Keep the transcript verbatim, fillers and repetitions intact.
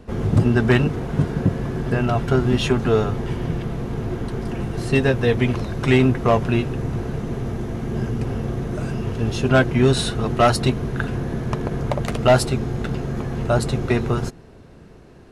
in the bin. Then after we should uh, see that they have been cleaned properly. And we should not use uh, plastic plastic plastic papers.